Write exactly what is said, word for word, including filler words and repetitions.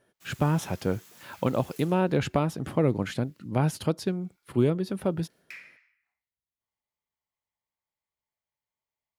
Spaß hatte und auch immer der Spaß im Vordergrund stand, war es trotzdem früher ein bisschen verbissen?